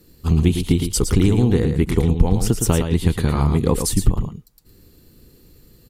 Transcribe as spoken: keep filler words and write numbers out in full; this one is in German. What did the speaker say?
waren wichtig zur Klärung der Entwicklung bronzezeitlicher Keramik auf Zypern.